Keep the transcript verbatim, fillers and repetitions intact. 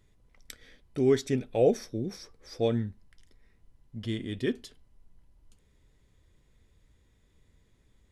Durch den Aufruf von gedit